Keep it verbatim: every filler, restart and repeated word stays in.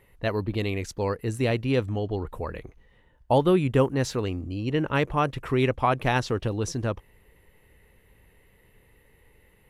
that we're beginning to explore is the idea of mobile recording. Although you don't necessarily need an iPod to create a podcast or to listen to a